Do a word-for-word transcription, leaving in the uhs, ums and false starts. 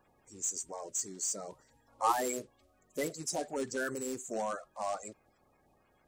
piece as well too. So I thank you, Techwear Germany, for uh,